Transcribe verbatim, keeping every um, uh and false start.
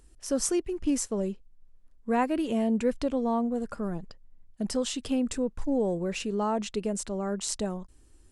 So sleeping peacefully, Raggedy Ann drifted along with the current until she came to a pool where she lodged against a large stone.